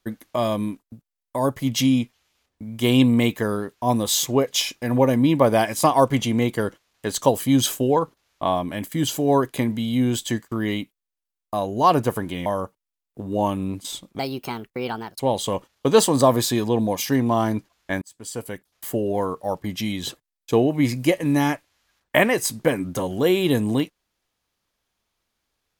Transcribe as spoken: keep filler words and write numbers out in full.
um, R P G game maker on the Switch. And what I mean by that, it's not R P G Maker, it's called Fuse four. Um, and Fuse four can be used to create a lot of different games. Are ones that you can create on that as well. So, but this one's obviously a little more streamlined and specific for R P Gs. So we'll be getting that, and it's been delayed and late.